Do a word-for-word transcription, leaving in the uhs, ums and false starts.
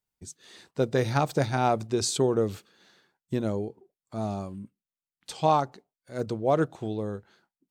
that they have to have this sort of, you know, um, talk at the water cooler